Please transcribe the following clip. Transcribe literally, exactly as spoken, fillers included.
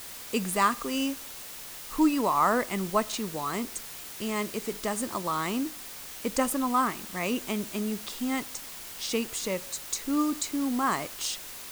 exactly who you are and what you want. And if it doesn't align, it doesn't align, right? And and you can't shapeshift too, too much